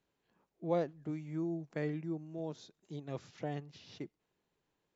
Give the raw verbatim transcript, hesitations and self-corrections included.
what do you value most in a friendship